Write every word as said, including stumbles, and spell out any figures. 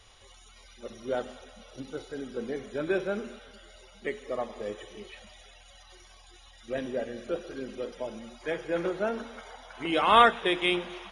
But we are interested in the next generation take care of the education. When we are interested in the next generation, we are taking